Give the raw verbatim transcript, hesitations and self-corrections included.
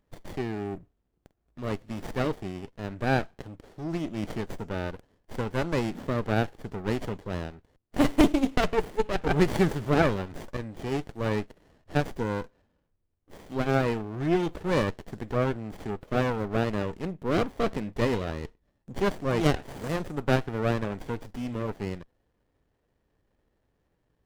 to, like, be stealthy, and that completely shits the bed. So then they fell back to the Rachel plan, which is violence, and Jake, like, has to fly real quick to the gardens to acquire a rhino in broad fucking daylight. Just, like, yeah. lands in the back of a rhino and starts demorphing.